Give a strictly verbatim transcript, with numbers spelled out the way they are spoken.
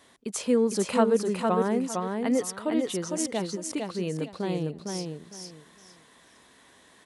Its hills its are covered, hills with, are covered vines, with vines, and its cottages, and its cottages are scattered thickly in the plains.